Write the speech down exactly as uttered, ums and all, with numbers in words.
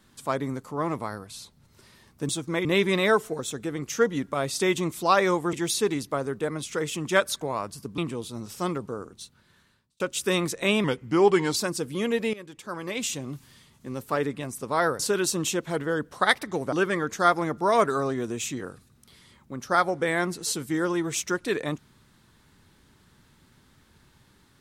fighting the coronavirus. The Navy and Air Force are giving tribute by staging flyovers of major cities by their demonstration jet squads, the Blue Angels and the Thunderbirds. Such things aim at building a sense of unity and determination in the fight against the virus. Citizenship had very practical value living or traveling abroad earlier this year, when travel bans severely restricted entry.